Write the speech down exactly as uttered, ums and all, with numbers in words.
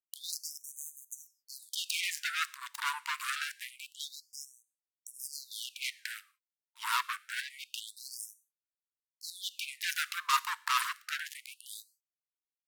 याबद्दल